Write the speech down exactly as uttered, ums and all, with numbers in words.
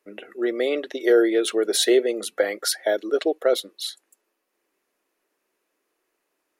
remained the areas where the savings banks had little presence.